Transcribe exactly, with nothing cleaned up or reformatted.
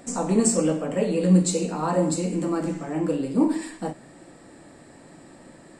அப்படின்னு சொல்லப்படுற எலுமிச்சை, ஆரஞ்சு இந்த மாதிரி பழங்கள்லயும்